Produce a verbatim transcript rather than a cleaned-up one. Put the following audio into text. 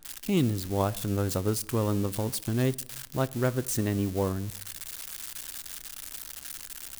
He and his wife and those others dwell in the vaults beneath, like rabbits in any warren.